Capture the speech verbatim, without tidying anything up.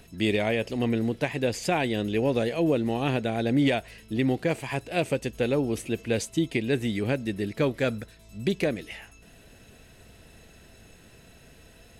برعاية الأمم المتحدة سعيا لوضع أول معاهدة عالمية لمكافحة آفة التلوث البلاستيكي الذي يهدد الكوكب بكامله.